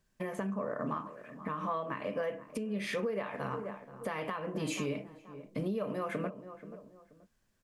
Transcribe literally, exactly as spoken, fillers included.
三口人嘛，然后买一个经济实惠点的，在大温地区，你有没有什么